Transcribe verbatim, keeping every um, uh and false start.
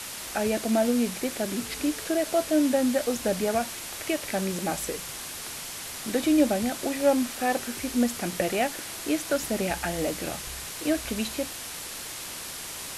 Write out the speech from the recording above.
A ja pomaluję dwie tabliczki, które potem będę ozdabiała kwiatkami z masy. Do cieniowania używam farb firmy Stamperia. Jest to seria Allegro. I oczywiście